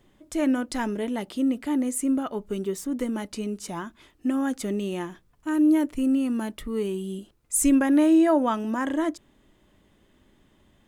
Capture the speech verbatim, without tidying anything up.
te notamre, lakini kane Simba openjo sudhe matin cha, nowacho niya, an nyathini ema tweyi. Simba ne iye wang' marach